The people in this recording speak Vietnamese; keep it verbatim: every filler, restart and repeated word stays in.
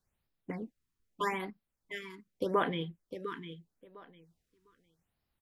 Đấy. À, à, cái bọn này, cái bọn này, cái bọn này, cái bọn này.